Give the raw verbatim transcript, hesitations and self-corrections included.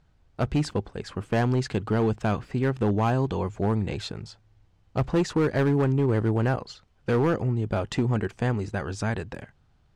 A peaceful place where families could grow without fear of the wild or of warring nations. A place where everyone knew everyone else. There were only about two hundred families that resided there.